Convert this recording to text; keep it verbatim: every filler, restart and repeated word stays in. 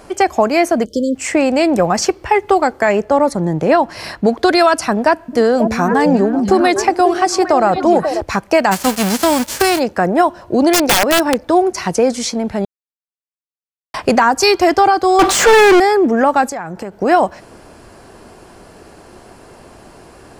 실제 거리에서 느끼는 추위는 영하 십팔 도 가까이 떨어졌는데요. 목도리와 장갑 등 방한 용품을 착용하시더라도 밖에 나서기 무서운 추위니까요. 오늘은 야외 활동 자제해 주시는 편이 낮이 되더라도 추위는 물러가지 않겠고요.